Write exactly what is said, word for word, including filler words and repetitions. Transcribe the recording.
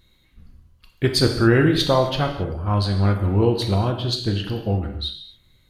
It's a Prairie-style chapel housing one of the world's largest digital organs.